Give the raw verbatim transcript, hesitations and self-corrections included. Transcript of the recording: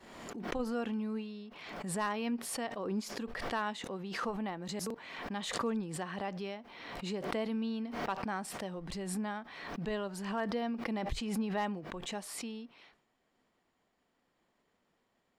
Upozorňují zájemce o instruktáž o výchovném řezu na školní zahradě, že termín patnáctého března byl vzhledem k nepříznivému počasí